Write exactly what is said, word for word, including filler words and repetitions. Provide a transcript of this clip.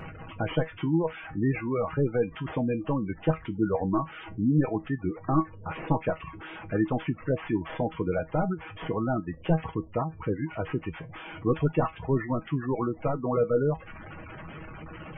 À chaque tour, les joueurs révèlent tous en même temps une carte de leur main numérotée de un à cent quatre. Elle est ensuite placée au centre de la table sur l'un des quatre tas prévus à cet effet. Votre carte rejoint toujours le tas dont la valeur